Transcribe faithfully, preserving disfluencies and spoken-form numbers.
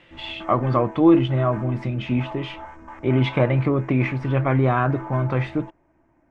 alguns autores, né, alguns cientistas, eles querem que o texto seja avaliado quanto à estrutura